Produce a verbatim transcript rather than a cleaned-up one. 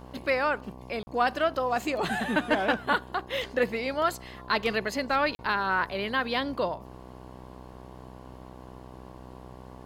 Es peor, el cuatro todo vacío. Claro. Recibimos a quien representa hoy, a Elena Bianco.